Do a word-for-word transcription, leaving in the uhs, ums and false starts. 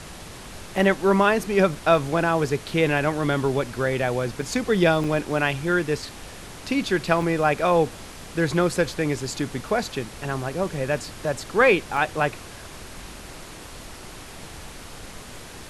And it reminds me of, of when I was a kid, and I don't remember what grade I was, but super young when, when I hear this teacher tell me like, oh, there's no such thing as a stupid question. And I'm like, okay, that's that's great. I like